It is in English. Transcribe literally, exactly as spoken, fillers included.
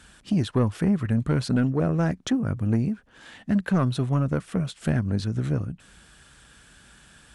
He is well favored in person and well liked too, I believe, and comes of one of the first families of the village.